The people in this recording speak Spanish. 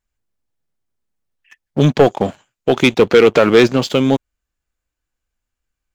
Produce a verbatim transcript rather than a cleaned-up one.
Un poco, poquito, pero tal vez no estoy muy